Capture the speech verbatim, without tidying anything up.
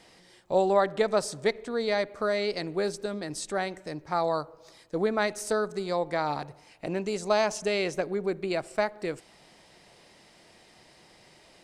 O Lord, give us victory, I pray, and wisdom and strength and power, that we might serve thee, O God, and in these last days that we would be effective